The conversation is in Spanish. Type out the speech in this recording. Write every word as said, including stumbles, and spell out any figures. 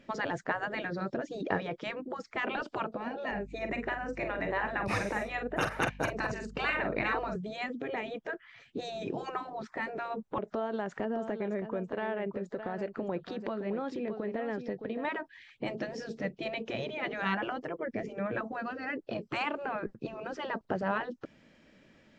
a las casas de los otros y había que buscarlos por todas las siete casas que nos dejaran la puerta abierta. Entonces, claro, éramos diez peladitos y uno buscando por todas las casas hasta que los encontrara. Entonces tocaba hacer como equipos de no, si lo encuentran a usted primero, entonces usted tiene que ir y ayudar al otro porque si no los juegos eran eternos y uno se la pasaba al